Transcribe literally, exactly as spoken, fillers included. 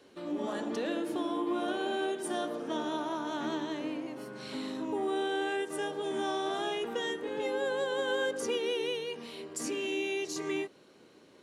Wonderful words of life, words of life and beauty, teach me